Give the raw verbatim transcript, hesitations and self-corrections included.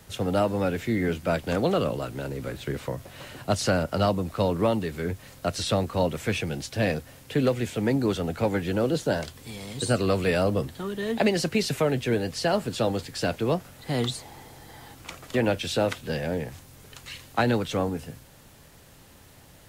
It's from an album out a few years back now. Well, not all that many, about three or four. That's uh, an album called Rendezvous. That's a song called A Fisherman's Tale. Two lovely flamingos on the cover. Did you notice that? Yes. Isn't that a lovely album? So it is. I mean, it's a piece of furniture in itself. It's almost acceptable. It is. You're not yourself today, are you? I know what's wrong with you.